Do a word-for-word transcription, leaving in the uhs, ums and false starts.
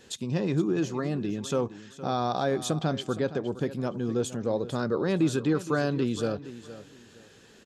asking, hey, who is Randy? And so uh, I sometimes forget that we're picking up new listeners all the time, but Randy's a dear friend. He's a